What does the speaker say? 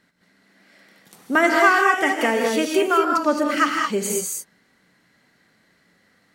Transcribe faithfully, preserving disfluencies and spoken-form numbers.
Mae'n rhai adegau lle dim ond bod yn hapus